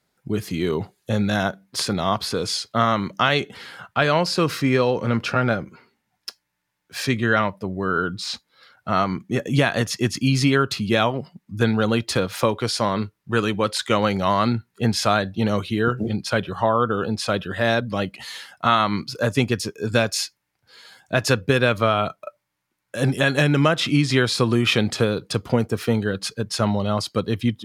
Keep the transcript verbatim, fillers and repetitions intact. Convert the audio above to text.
with you in that synopsis. Um, I I also feel, and I'm trying to figure out the words. Um, yeah, yeah, it's it's easier to yell than really to focus on really what's going on inside, you know, here, mm-hmm. inside your heart or inside your head. Like, um, I think it's that's that's a bit of a and, and, and a much easier solution to to point the finger at, at someone else. But if you